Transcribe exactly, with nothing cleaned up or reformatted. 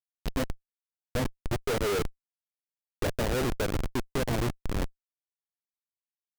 La parole est à Monsieur Pierre-Henri Dumont.